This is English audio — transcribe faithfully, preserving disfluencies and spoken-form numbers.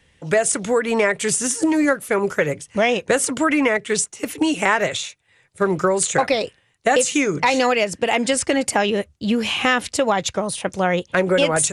Best Supporting Actress. This is New York Film Critics. Right. Best Supporting Actress, Tiffany Haddish from Girls Trip. Okay. That's it, huge. I know it is, but I'm just going to tell you, you have to watch Girls Trip, Lori. I'm going it's to watch